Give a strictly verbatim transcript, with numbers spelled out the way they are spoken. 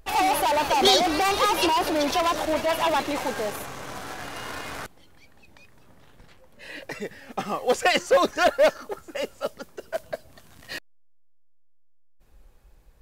The bank has not mentioned what hooters or what we hooters. What's that? So